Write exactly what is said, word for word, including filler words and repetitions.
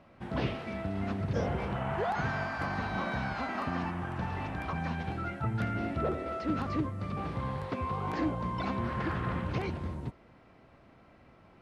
two, two.